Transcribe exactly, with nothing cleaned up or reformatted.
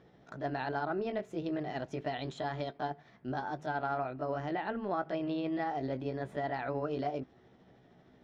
أقدم على رمي نفسه من ارتفاع شاهق، ما أثار رعب وهلع المواطنين الذين سارعوا إلى